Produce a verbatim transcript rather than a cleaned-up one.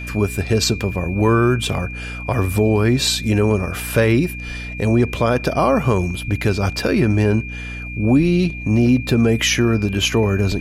with the hyssop of our words, our our voice, you know, and our faith, and we apply it to our homes. Because I tell you, men, we need to make sure the destroyer doesn't